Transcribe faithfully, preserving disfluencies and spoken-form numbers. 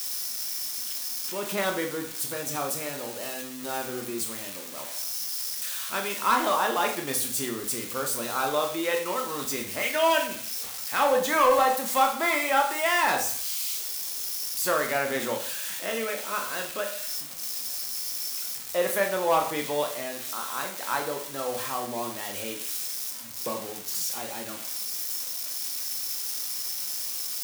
Well, it can be, but it depends how it's handled, and neither of these were handled well. I mean, I I like the Mister T routine, personally. I love the Ed Norton routine. Hey, Norton! How would you like to fuck me up the ass? Sorry, got a visual. Anyway, I, I, but it offended a lot of people, and I, I don't know how long that hate bubble, I, I don't...